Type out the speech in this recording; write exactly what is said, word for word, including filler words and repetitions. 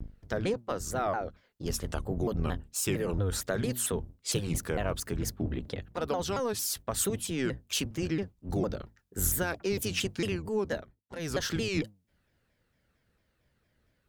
Талепа за, если так угодно, северную столицу Сирийской Арабской Республики продолжалась, по сути, четыре года. За эти четыре года произошли